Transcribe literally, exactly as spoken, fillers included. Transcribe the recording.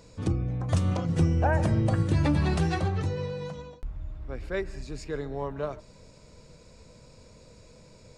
My face is just getting warmed up.